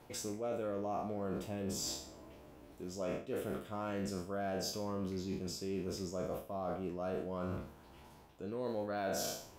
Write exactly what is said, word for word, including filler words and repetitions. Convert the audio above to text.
makes the weather a lot more intense. There's like different kinds of rad storms, as you can see. This is like a foggy light one. The normal rad